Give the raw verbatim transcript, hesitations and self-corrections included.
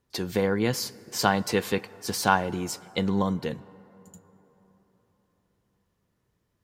to various scientific societies in London.